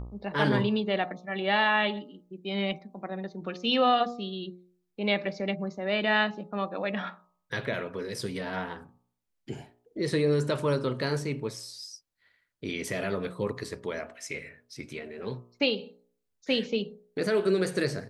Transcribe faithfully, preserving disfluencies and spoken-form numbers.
un trastorno ah, no. límite de la personalidad y, y tiene estos comportamientos impulsivos y tiene depresiones muy severas y es como que bueno. Ah, claro, pues eso ya, eso ya no está fuera de tu alcance y pues y se hará lo mejor que se pueda, pues si, si tiene, ¿no? Sí, sí, sí. Es algo que no me estresa.